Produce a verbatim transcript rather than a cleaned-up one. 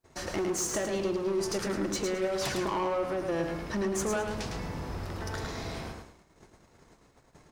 and studied and used different materials from all over the peninsula.